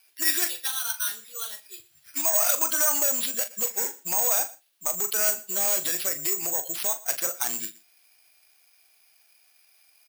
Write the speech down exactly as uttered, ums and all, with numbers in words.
Kita anju ala ki. Mawa botala mbaya musuda. Mawa ba botala na Jalifa de moka kufa atel andi.